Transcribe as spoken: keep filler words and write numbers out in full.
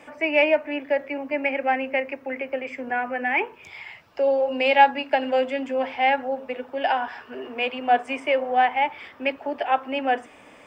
आपसे यही अपील करती हूँ कि मेहरबानी करके पॉलिटिकल इशू ना बनाएं। तो मेरा भी कन्वर्जन जो है वो बिल्कुल आ, मेरी मर्ज़ी से हुआ है। मैं खुद अपनी मर्ज़ी